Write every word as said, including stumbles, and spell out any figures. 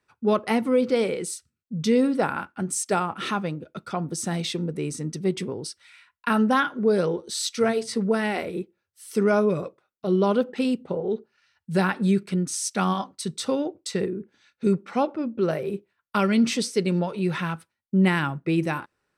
Whatever it is, do that and start having a conversation with these individuals. And that will straight away throw up a lot of people that you can start to talk to who probably are interested in what you have now, be that